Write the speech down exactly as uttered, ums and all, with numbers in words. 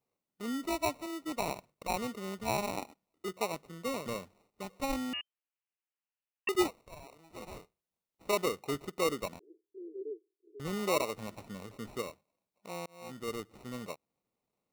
문제가 생기다 라는 동사일 것 같은데 네. 약간 서브, 골프 따르다 주는 거라고 생각하시면 훨씬 쉬워요. 문제를 주는 거